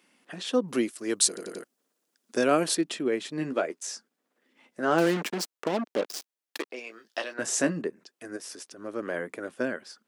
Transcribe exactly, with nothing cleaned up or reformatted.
I shall briefly observe that our situation invites, and our interests prompt us to aim at an ascendant in the system of American affairs.